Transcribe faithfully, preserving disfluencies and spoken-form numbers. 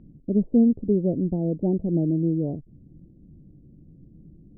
It is assumed to be written by a gentleman in New York.